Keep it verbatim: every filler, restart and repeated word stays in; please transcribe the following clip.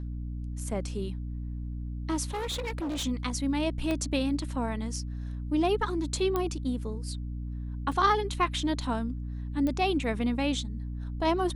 said he. "As harsh in our condition as we may appear to be unto foreigners, we labour under two mighty evils, a violent faction at home, and the danger of an invasion by a most